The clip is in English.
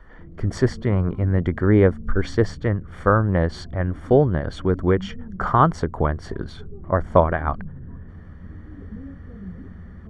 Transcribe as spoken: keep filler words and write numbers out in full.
consisting in the degree of persistent firmness and fullness with which consequences are thought out.